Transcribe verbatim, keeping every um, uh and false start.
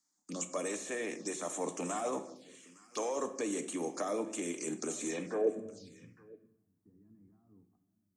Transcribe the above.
Nos parece desafortunado, torpe y equivocado que el presidente